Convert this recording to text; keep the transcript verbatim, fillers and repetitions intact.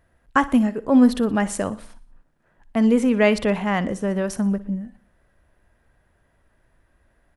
I think I could almost do it myself. And Lizzie raised her hand as though there was some whip in it.